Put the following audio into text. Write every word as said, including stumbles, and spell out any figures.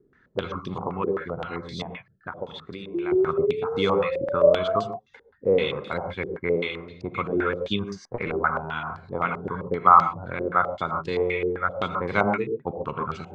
de los últimos rumores que van a rediseñar la home screen, las notificaciones y todo eso, eh, parece ser que, que con iOS quince le van a, le van a hacer un revamp eh, bastante, bastante grande, o por lo menos